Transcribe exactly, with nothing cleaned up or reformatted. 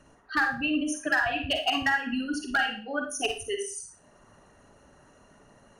have been described and are used by both sexes.